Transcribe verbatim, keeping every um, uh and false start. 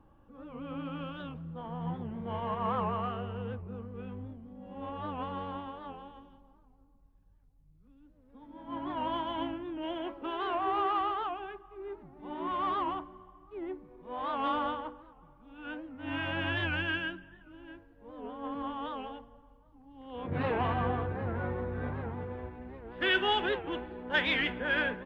Dove tu sei?